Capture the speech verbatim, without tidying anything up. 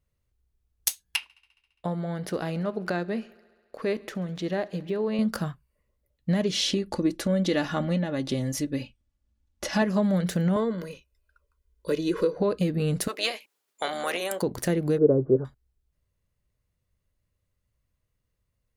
Omuntu aine obugabe kwetungira ebye wenka narishi kubitungira hamwe na bagyenzi be. Tihariho muntu n'omwe oriihweho ebintu bye omu muringo gutari gw'ebiragiro.